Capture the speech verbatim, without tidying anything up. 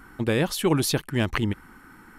d'air sur le circuit imprimé.